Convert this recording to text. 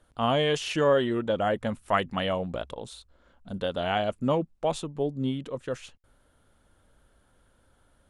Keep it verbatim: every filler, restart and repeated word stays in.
I assure you that I can fight my own battles, and that I have no possible need of yours.